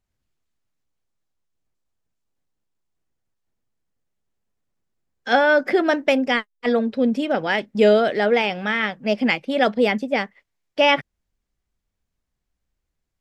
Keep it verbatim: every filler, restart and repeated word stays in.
เออคือมันเป็นการลงทุนที่แบบว่าเยอะแล้วแรงมากในขณะที่เราพยายามที่จะแก้